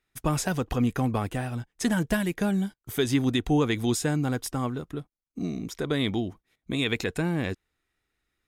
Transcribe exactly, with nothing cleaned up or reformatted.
Vous pensez à votre premier compte bancaire, là. Tu sais, dans le temps à l'école, là, vous faisiez vos dépôts avec vos scènes dans la petite enveloppe, là. Hum, c'était bien beau. Mais avec le temps...